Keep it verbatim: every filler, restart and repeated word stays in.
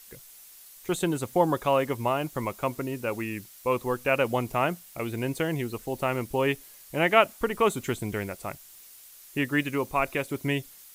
Go. Tristan is a former colleague of mine from a company that we both worked at at one time. I was an intern, he was a full-time employee, and I got pretty close with Tristan during that time. He agreed to do a podcast with me,